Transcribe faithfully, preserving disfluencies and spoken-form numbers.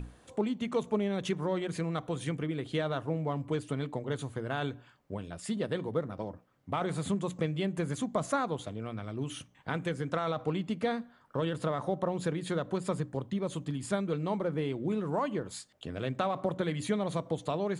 Políticos ponían a Chip Rogers en una posición privilegiada rumbo a un puesto en el Congreso Federal o en la silla del gobernador. Varios asuntos pendientes de su pasado salieron a la luz. Antes de entrar a la política, Rogers trabajó para un servicio de apuestas deportivas utilizando el nombre de Will Rogers, quien alentaba por televisión a los apostadores